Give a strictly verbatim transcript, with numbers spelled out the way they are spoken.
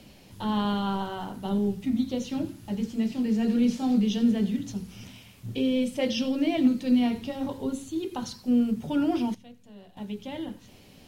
à, bah, aux publications à destination des adolescents ou des jeunes adultes. Et cette journée, elle nous tenait à cœur aussi parce qu'on prolonge en fait avec elle